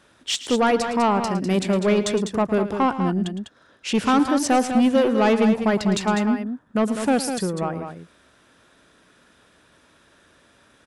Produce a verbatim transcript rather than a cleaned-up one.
Quite hard and made her way to the proper apartment, she found herself neither arriving quite in time, nor the first to arrive.